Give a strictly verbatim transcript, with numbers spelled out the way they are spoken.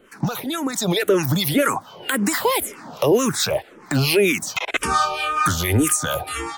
Махнем этим летом в Ривьеру? Отдыхать? Лучше жить. Жениться